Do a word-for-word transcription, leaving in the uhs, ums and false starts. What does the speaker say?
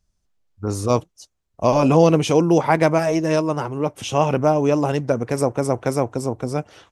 بالظبط. اه، اللي هو انا مش هقول له حاجه بقى ايه ده، يلا انا هعمله لك في شهر بقى، ويلا هنبدا بكذا وكذا وكذا وكذا وكذا.